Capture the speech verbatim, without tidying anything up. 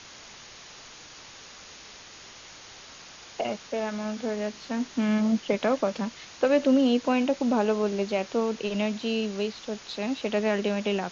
একটা অ্যামাউন্ট হয়ে যাচ্ছে, হুম, সেটাও কথা। তবে তুমি এই পয়েন্টটা খুব ভালো বললে যে এত এনার্জি ওয়েস্ট হচ্ছে, সেটাতে আলটিমেটলি লাভ